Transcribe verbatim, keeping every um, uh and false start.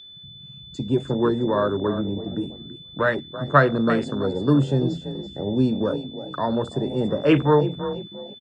to get from where you are to where you need to be, right? You probably made some resolutions, and we, what, almost to the end of April.